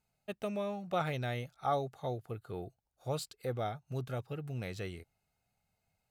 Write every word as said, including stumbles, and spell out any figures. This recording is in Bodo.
मोहिनीअट्टमाव बाहायनाय आव-फावफोरखौ हस्त एबा मुद्राफोर बुंनाय जायो।